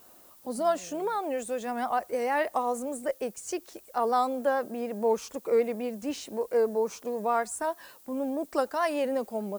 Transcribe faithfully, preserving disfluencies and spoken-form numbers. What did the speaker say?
O zaman şunu mu anlıyoruz hocam? Ya, eğer ağzımızda eksik alanda bir boşluk, öyle bir diş boşluğu varsa bunun mutlaka yerine konması